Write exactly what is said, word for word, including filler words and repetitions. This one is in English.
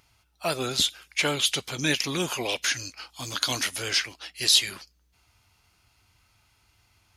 Others chose to permit local option on the controversial issue.